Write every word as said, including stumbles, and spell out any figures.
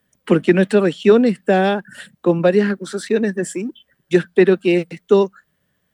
porque nuestra región está con varias acusaciones de sí. Yo espero que esto